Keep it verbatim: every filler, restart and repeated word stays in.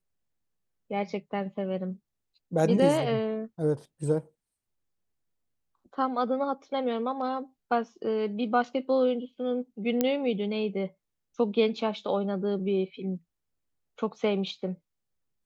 Gerçekten severim. Bir Ben de de izledim. e, Evet, güzel. tam adını hatırlamıyorum ama bas, e, bir basketbol oyuncusunun günlüğü müydü neydi? Çok genç yaşta oynadığı bir film. Çok sevmiştim.